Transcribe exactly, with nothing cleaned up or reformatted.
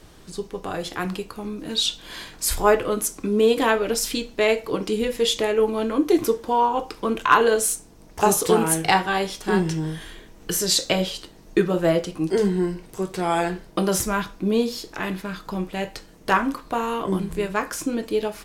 super bei euch angekommen ist. Es freut uns mega über das Feedback und die Hilfestellungen und den Support und alles, was brutal. Uns erreicht hat. Mhm. Es ist echt überwältigend. Mhm, brutal. Und das macht mich einfach komplett dankbar mhm. und wir wachsen mit jeder